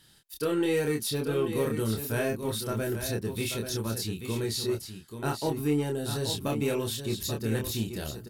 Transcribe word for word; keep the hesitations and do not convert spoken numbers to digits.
V Tonýrice byl Gordon Fay postaven před vyšetřovací komisi a obviněn ze zbabělosti před nepřítelem.